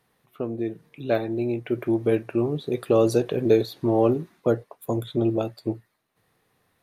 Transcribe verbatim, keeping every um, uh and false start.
From the landing into two bedrooms, a closet and a small but functional bathroom.